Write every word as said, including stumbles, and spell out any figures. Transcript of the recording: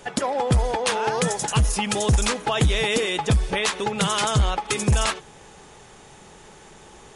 ਅਸੀਂ ਮੌਤ ਨੂੰ ਪਾਈਏ ਜੱਫੇ ਤੂੰ ਨਾ ਤਿੰਨਾ